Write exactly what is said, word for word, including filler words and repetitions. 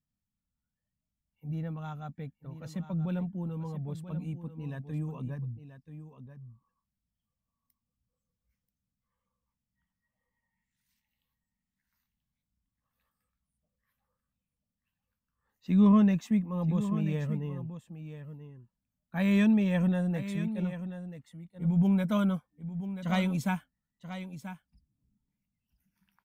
Hindi na makaka-apekto kasi pag walang puno mga boss, pag ipot nila, tuyo agad. Tuyo agad. Siguro next week mga boss, may yero na yan. Boss, may yero na yan. Kaya yun, may yero na next week. Ano? May na next week. Ano? Ibubong na to, no? Ibubong na to. Tsaka yung isa. Tsaka yung isa.